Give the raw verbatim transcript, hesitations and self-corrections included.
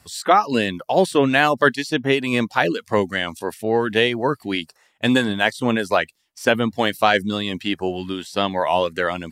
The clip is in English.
Scotland also now participating in pilot program for four-day work week. And then the next one is like seven point five million people will lose some or all of their unemployment